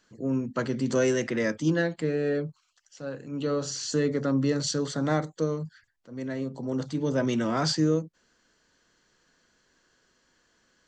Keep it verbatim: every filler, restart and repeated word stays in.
un paquetito ahí de creatina que sa- yo sé que también se usan harto. También hay como unos tipos de aminoácidos.